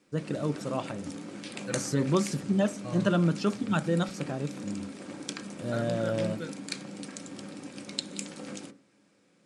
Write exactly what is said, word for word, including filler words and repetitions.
متذكر أوي بصراحة يعني. بس بس بص في ناس انت اه لما تشوفهم هتلاقي نفسك عارفهم. لا، ممكن آه ممكن